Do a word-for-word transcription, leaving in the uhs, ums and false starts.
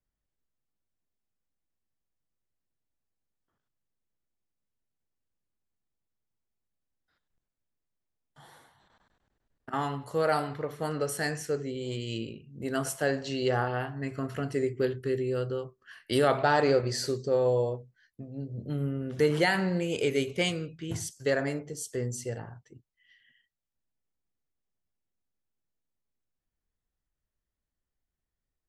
Ho ancora un profondo senso di, di nostalgia nei confronti di quel periodo. Io a Bari ho vissuto mm, degli anni e dei tempi s- veramente spensierati.